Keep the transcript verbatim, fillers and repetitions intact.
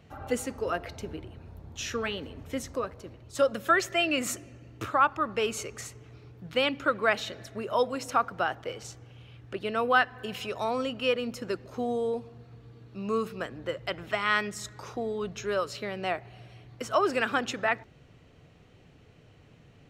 Physical activity, training, physical activity. So the first thing is proper basics, then progressions. We always talk about this. But you know what? If you only get into the cool movement, the advanced cool drills here and there, it's always gonna hunt you back.